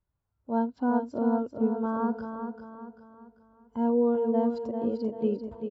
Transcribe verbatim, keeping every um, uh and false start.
One further remark, I will left it deep.